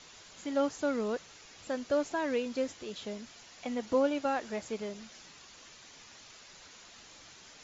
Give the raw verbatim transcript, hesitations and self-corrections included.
Siloso Road, Sentosa Ranger Station, and the Boulevard Residence.